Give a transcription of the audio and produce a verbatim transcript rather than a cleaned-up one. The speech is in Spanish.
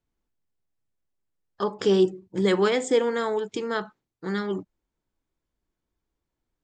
Ok, le voy a hacer una última, una